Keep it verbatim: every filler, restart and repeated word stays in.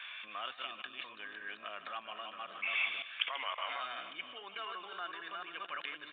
அரசியல் நடிகங்கள் டிராமாலாம் இப்போ வந்து அவர் வந்து நான் நிர்பந்திக்கப்பட்டேன்